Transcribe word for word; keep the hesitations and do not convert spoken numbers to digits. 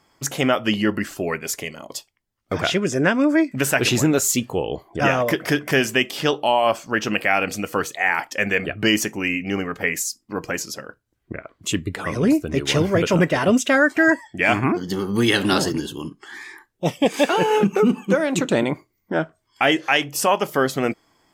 came out the year before this came out. Okay. Oh, she was in that movie? The second She's one. in the sequel. Yeah, because oh. they kill off Rachel McAdams in the first act, and then yeah. basically Noomi Rapace replaces her. Yeah, she becomes really? the new They kill one, Rachel McAdams' character? Yeah. Mm-hmm. We have not seen this one. uh, they're, they're entertaining. Yeah. I, I saw the first one, and